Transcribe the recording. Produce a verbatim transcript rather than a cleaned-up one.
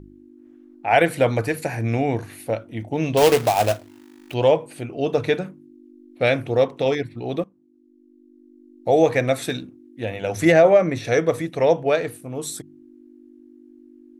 عارف لما تفتح النور فيكون ضارب على تراب في الأوضة كده، فاهم؟ تراب طاير في الأوضة. هو كان نفس ال... يعني لو في هوا مش هيبقى في تراب واقف في نص.